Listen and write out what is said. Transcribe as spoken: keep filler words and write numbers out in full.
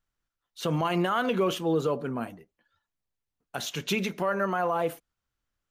So my non-negotiable is open-minded. A strategic partner in my life,